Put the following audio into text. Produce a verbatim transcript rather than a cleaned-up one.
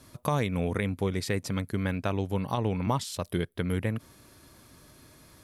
Kainuu rimpuili seitsemänkymmentäluvun alun massatyöttömyyden